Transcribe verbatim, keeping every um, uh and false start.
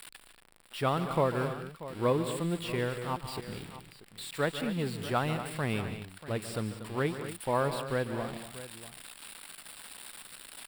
John Carter rose from the chair opposite me, stretching his giant frame like some great forest-bred lion.